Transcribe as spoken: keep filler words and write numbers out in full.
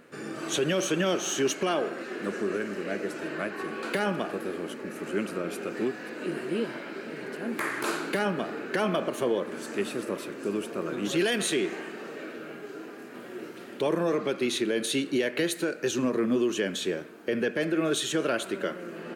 Senyors, senyors, si us plau. No podem donar aquesta imatge. Calma. Totes les confusions de l'Estatut. I la Lliga. Calma, calma, per favor. Les queixes del sector d'hostaleria. Silenci! Torno a repetir silenci i aquesta és una reunió d'urgència. Hem de prendre una decisió dràstica.